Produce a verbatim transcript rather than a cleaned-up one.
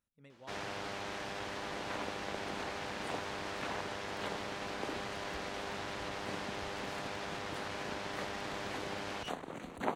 You may walk.